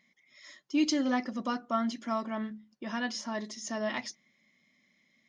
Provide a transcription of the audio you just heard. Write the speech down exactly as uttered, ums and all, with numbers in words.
Due to the lack of a bug bounty program, Yohana decided to sell an Xbox.